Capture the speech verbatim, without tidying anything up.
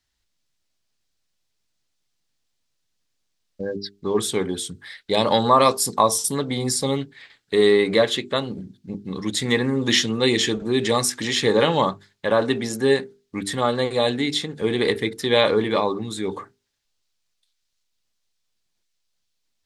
Evet, doğru söylüyorsun. Yani onlar ats- aslında bir insanın e, gerçekten rutinlerinin dışında yaşadığı can sıkıcı şeyler ama herhalde bizde rutin haline geldiği için öyle bir efekti veya öyle bir algımız yok.